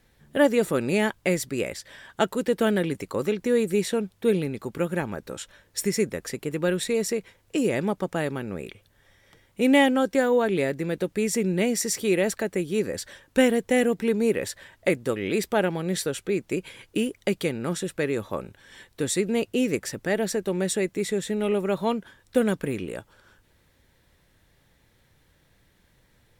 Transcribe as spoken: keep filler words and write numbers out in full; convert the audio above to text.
Ραδιοφωνία Ες Μπι Ες. Ακούτε το αναλυτικό δελτίο ειδήσεων του ελληνικού προγράμματος. Στη σύνταξη και την παρουσίαση η Έμα Παπαεμμανουήλ. Η Νέα Νότια Ουαλία αντιμετωπίζει νέες ισχυρές καταιγίδες, περαιτέρω πλημμύρες, εντολής παραμονής στο σπίτι ή εκενώσεις περιοχών. Το Σίδνεϊ ήδη ξεπέρασε το μέσο ετήσιο σύνολο βροχών τον Απρίλιο.